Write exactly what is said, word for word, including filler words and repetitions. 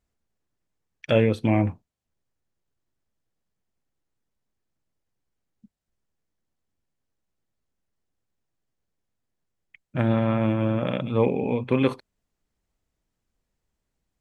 ايوه اسمعنا. آه لو تقول لي